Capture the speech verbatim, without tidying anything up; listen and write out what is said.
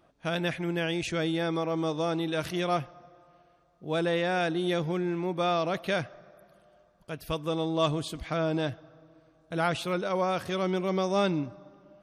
ها نحن نعيش أيام رمضان الأخيرة ولياليه المباركة، قد فضل الله سبحانه العشر الأواخر من رمضان